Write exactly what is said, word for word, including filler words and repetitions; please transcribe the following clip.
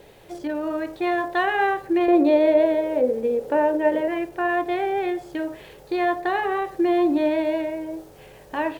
Kietach meneli pagalvei padėsiu, kietach meneli. Aš